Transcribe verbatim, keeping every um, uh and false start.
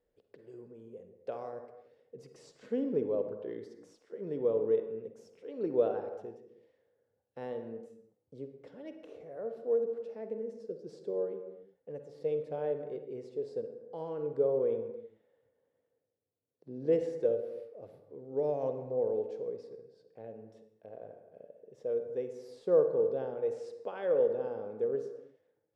gloomy and dark. It's extremely well produced, extremely well written, extremely well acted, and you kind of care for the protagonists of the story, and at the same time, it is just an ongoing list of, of wrong moral choices, and uh, so they circle down, they spiral down. There was